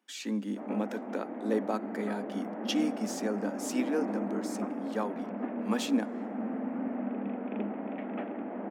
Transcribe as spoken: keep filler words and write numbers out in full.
ꯁꯤꯡꯒꯤ ꯃꯊꯛꯇ ꯂꯩꯕꯥꯛ ꯀꯌꯥꯒꯤ ꯆꯦꯒꯤ ꯁꯦꯜꯗ ꯁꯤꯔꯤꯌꯦꯜ ꯅꯝꯕꯔꯁꯤꯡ ꯌꯥꯎꯔꯤ꯫ ꯃꯁꯤꯅ